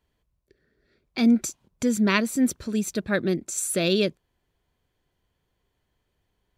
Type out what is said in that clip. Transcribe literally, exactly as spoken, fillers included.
And does Madison's police department say it